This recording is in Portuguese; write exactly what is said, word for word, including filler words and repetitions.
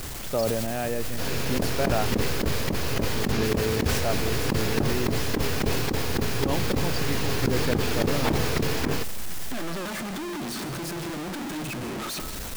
história, né? Aí a gente tem que esperar poder saber se eles vão conseguir concluir aquela história ou não. É, mas eu acho muito isso, porque você fica muito tempo de bolsa.